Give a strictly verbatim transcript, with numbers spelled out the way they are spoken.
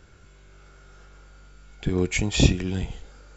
ты очень сильный